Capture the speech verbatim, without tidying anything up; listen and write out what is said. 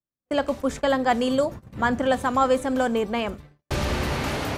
లకు పుష్కలంగా నీళ్లు, మంత్రుల సమావేశంలో నిర్ణయం.